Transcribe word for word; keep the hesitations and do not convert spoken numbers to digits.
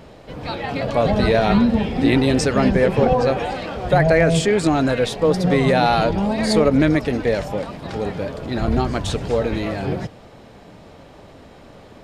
About the uh, the Indians that run barefoot and stuff. In fact, I got shoes on that are supposed to be uh, sort of mimicking barefoot a little bit. You know, not much support in the. Uh,